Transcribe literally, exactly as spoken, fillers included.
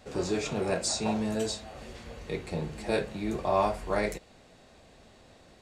The position of that seam is, it can cut you off right